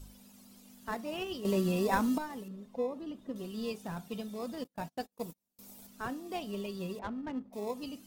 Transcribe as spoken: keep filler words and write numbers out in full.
அதே இலையை அம்பாளின் கோவிலுக்கு வெளியே சாப்பிடும்போது கசக்கும். அந்த இலையை அம்மன் கோவிலுக்கு